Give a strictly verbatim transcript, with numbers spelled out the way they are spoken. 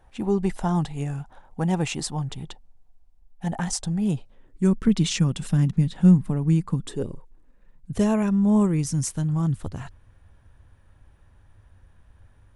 She will be found here whenever she's wanted. And as to me, you're pretty sure to find me at home for a week or two. There are more reasons than one for that.